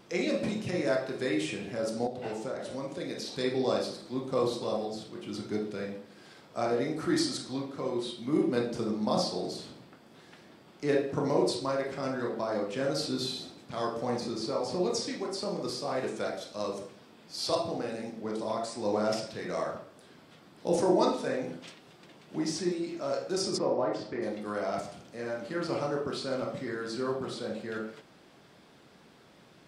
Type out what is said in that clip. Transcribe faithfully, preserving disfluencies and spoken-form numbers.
A M P K activation has multiple effects. One thing, it stabilizes glucose levels, which is a good thing. Uh, it increases glucose movement to the muscles. It promotes mitochondrial biogenesis, power points of the cell. So let's see what some of the side effects of supplementing with oxaloacetate are. Well, for one thing, we see, uh, this is a lifespan graph, and here's one hundred percent up here, zero percent here.